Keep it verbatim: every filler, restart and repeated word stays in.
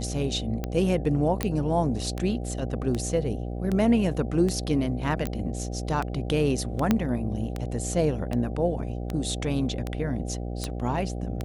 conversation, they had been walking along the streets of the Blue City, where many of the blue-skinned inhabitants stopped to gaze wonderingly at the sailor and the boy, whose strange appearance surprised them.